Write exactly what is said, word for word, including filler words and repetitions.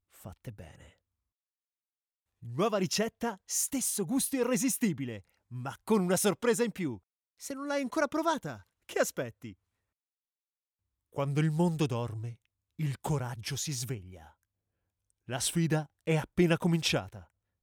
fatte bene. Nuova ricetta, stesso gusto irresistibile, ma con una sorpresa in più. Se non l'hai ancora provata, che aspetti? Quando il mondo dorme, il coraggio si sveglia. La sfida è appena cominciata.